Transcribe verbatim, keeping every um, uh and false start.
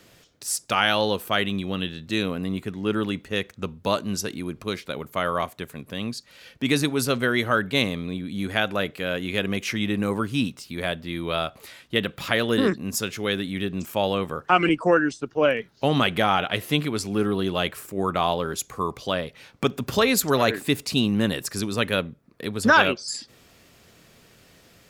style of fighting you wanted to do, and then you could literally pick the buttons that you would push that would fire off different things, because it was a very hard game. You you had like uh, you had to make sure you didn't overheat. You had to uh, you had to pilot hmm. it in such a way that you didn't fall over. How many quarters to play? Oh my god, I think it was literally like four dollars per play, but the plays were like fifteen minutes because it was like a it was nice. Like a,